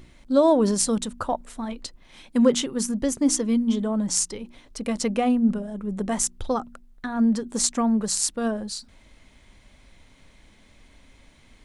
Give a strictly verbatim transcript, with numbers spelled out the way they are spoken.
Law was a sort of cockfight, in which it was the business of injured honesty to get a game bird with the best pluck and the strongest spurs.